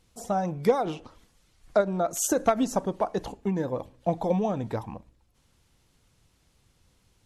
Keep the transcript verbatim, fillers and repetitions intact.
C'est un gage. Cet avis, ça ne peut pas être une erreur, encore moins un égarement.